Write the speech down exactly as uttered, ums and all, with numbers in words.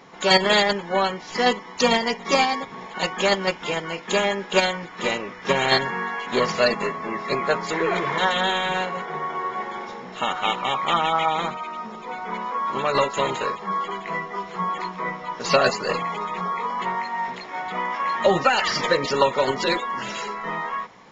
again and once again, again, again, again, again, again, again, again. Yes, I didn't think that's all we had. Ha ha ha ha. What am I logged on to? Precisely. Oh, that's the thing to log on to.